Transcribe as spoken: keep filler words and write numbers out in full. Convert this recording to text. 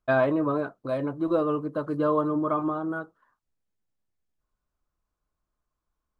Ya ini bang, ya, nggak enak juga kalau kita kejauhan umur sama anak.